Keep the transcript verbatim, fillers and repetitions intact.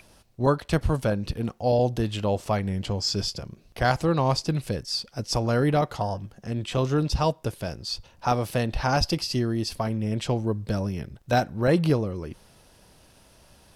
Work to prevent an all-digital financial system. Catherine Austin Fitts at Solari dot com and Children's Health Defense have a fantastic series, Financial Rebellion, that regularly